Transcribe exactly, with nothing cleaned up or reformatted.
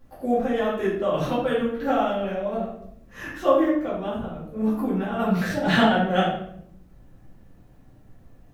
กูพยายามติดต่อเขาไปทุกทางแล้วอะเขาพิมพ์กลับมาหากูว่ากูน่ารำคาญอะ